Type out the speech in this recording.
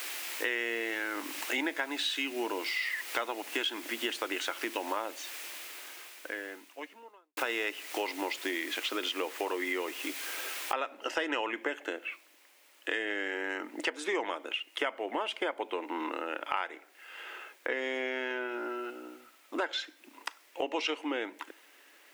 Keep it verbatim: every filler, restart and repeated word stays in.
Ε, είναι κανείς σίγουρος κάτω από ποιες συνθήκες θα διεξαχθεί το μάτς? Ε, όχι μόνο αν θα έχει κόσμο στις εξέδρες Λεωφόρο ή όχι, αλλά θα είναι όλοι οι παίκτες ε, και από τις δύο ομάδες, και από εμάς και από τον ε, Άρη. Ε, εντάξει, όπως έχουμε